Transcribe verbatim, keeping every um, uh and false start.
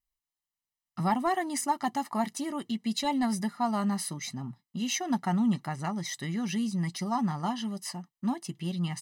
Варвара несла кота в квартиру и печально вздыхала о насущном. Еще накануне казалось, что ее жизнь начала налаживаться, но теперь не